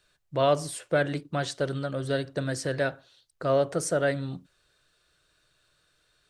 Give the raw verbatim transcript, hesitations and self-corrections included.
Bazı Süper Lig maçlarından özellikle mesela Galatasaray